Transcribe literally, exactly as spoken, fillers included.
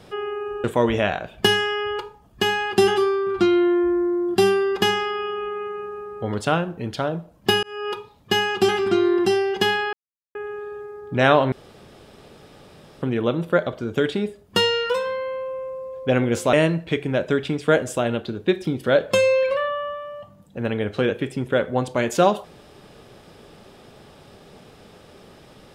So far we have. One more time, in time. Now I'm from the eleventh fret up to the thirteenth. Then I'm going to slide in, picking that thirteenth fret and sliding up to the fifteenth fret. And then I'm going to play that fifteenth fret once by itself.